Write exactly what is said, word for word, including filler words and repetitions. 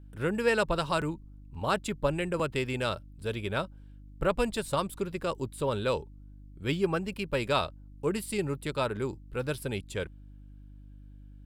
రెండువేల పదహారు మార్చి పన్నెండవ తేదీన జరిగిన ప్రపంచ సాంస్కృతిక ఉత్సవంలో వెయ్యి మందికి పైగా ఒడిస్సీ నృత్యకారులు ప్రదర్శన ఇచ్చారు.